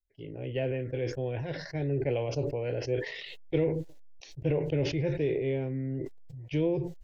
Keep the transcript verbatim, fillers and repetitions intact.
aquí, ¿no? Y ya dentro es como, jaja, nunca lo vas a poder hacer. Pero, pero, pero fíjate, eh, yo